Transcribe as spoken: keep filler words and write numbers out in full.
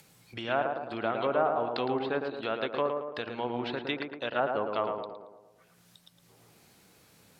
Bihar Durangora autobusez joateko termobusetik erraz daukagu.